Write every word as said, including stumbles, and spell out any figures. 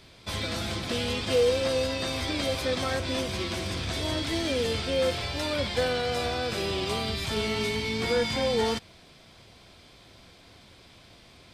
He gave the S M R P G as a gift for the V N C Virtual